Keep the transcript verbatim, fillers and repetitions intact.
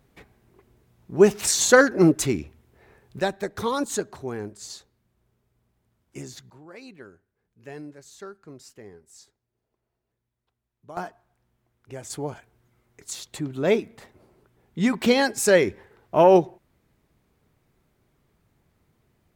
with certainty that the consequence is greater than the circumstance. But guess what? It's too late. You can't say, oh,